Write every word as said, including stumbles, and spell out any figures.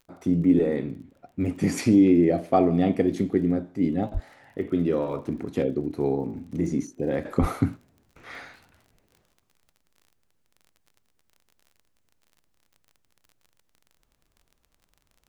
fattibile mettersi a farlo neanche alle cinque di mattina e quindi ho tempo cioè ho dovuto desistere, ecco.